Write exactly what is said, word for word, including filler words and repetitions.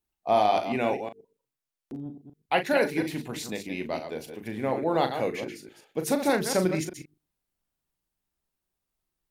Uh, you know, I try not to get too persnickety about this because, you know, we're not coaches. But sometimes some of these